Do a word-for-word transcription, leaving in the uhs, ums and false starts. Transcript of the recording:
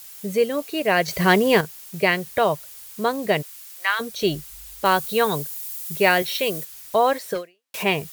जिलों की राजधानियाँ गैंगटॉक, मंगन, नामची, पाक्योंग, ग्यालशिंग और सोरेंग हैं।